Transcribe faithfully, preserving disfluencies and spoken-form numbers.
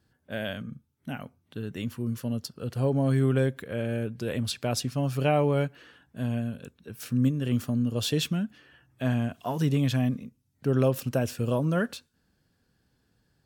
Um, nou, de, de invoering van het, het homohuwelijk, uh, de emancipatie van vrouwen, uh, de vermindering van racisme. Uh, al die dingen zijn door de loop van de tijd veranderd.